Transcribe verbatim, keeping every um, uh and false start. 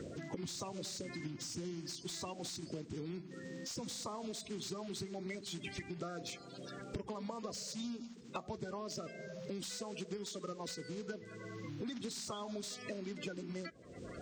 Como o Salmo cento e vinte e seis, o Salmo cinquenta e um, são salmos que usamos em momentos de dificuldade, proclamando assim a poderosa unção de Deus sobre a nossa vida. O livro de Salmos é um livro de alimento,